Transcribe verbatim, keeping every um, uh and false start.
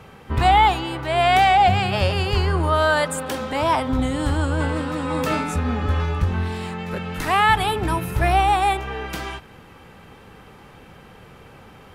Baby, what's the bad news? But Pratt ain't no friend.